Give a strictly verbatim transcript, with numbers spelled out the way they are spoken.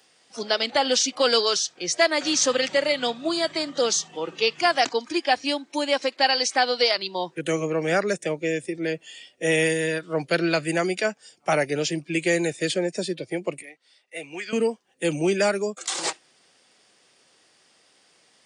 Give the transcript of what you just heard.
Fundamental, los psicólogos están allí sobre el terreno muy atentos porque cada complicación puede afectar al estado de ánimo. Yo tengo que bromearles, tengo que decirles, eh, romper las dinámicas para que no se implique en exceso en esta situación porque es muy duro, es muy largo.